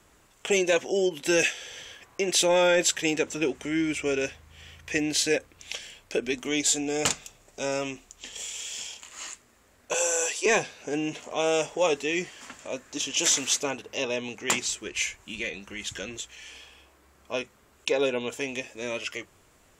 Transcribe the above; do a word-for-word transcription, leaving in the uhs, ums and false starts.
Cleaned up all the insides, cleaned up the little grooves where the pins sit, put a bit of grease in there. Um, uh, yeah, and uh, what I do, uh, this is just some standard L M grease, which you get in grease guns. I get a load on my finger, and then I just go